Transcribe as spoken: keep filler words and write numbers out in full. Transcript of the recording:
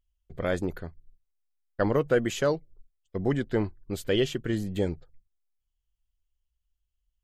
праздника. Камрот обещал, что будет им настоящий президент.